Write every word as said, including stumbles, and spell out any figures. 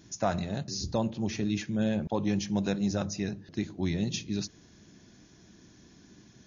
stanie. Stąd musieliśmy podjąć modernizację tych ujęć i